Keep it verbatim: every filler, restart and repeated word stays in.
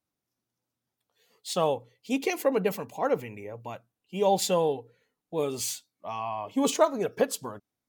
So he came from a different part of India, but he also was uh, he was traveling to Pittsburgh.